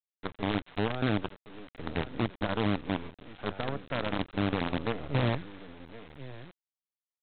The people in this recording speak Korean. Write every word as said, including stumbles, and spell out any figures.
공을 좋아하는 그런 나름 잘 싸웠다라는 분위기였는데 예.